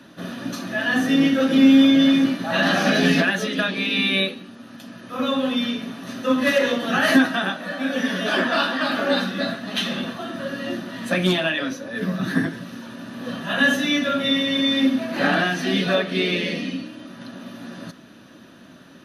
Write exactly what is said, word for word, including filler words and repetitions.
悲しい時悲しい時子供に時計を取られ先にやられましたね。悲しい時悲しい時